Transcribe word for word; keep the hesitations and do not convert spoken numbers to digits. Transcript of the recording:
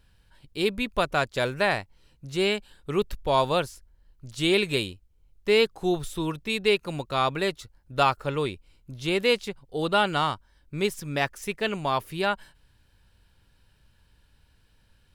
एह् बी पता चलदा ऐ जे रुथ पॉवर्स जेल गेई ते खूबसूरती दे इक मकाबले च दाखल होई जेह्‌दे च ओह्‌दा नांऽ मिस मैक्सिकन माफिया